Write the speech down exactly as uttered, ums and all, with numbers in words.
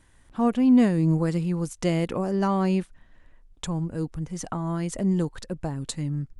Hardly knowing whether he was dead or alive, Tom opened his eyes and looked about him.